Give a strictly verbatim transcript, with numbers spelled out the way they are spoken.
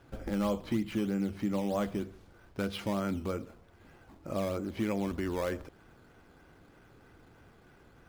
and I'll teach it, and if you don't like it, that's fine, but uh, if you don't want to be right.